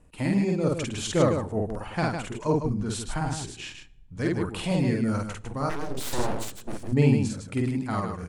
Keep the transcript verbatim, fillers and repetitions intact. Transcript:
canny enough to discover, or perhaps to open this passage. They were canny enough to provide themselves with means of getting out of it.